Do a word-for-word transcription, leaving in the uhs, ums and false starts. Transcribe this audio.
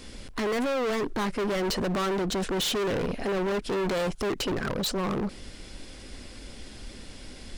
I never went back again to the bondage of machinery and a working day thirteen hours long.